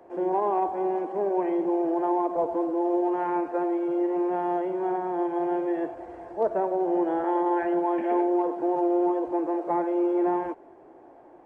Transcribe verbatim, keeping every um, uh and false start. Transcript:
صراط توعدون وتصدون عن سبيل الله من آمن به وتبغونها عوجا واذكروا إذ كنتم قليلا